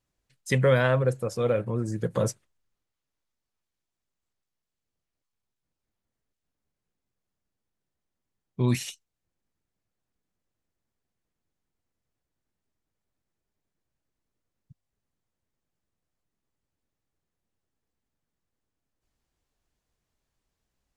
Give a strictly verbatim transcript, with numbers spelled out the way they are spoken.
Siempre me da hambre a estas horas, no sé si te pasa. Uy,